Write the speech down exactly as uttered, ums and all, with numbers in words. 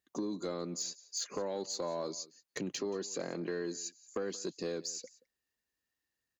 glue guns, scroll saws, contour sanders, versatives,